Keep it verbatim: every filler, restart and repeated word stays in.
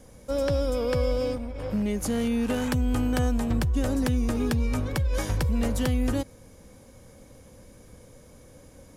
Nece yüreğinden gelir, nece yüreğinden